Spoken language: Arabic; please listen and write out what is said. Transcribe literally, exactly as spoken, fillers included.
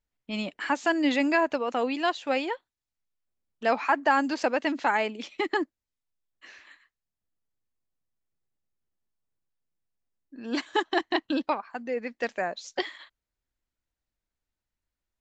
يعني حاسة ان جينجا هتبقى طويلة شوية لو حد عنده ثبات انفعالي. لا، لو حد ايديه بترتعش.